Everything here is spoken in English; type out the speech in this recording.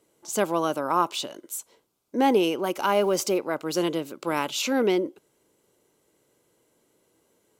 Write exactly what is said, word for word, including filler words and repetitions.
several other options. Many, like Iowa State Representative Brad Sherman,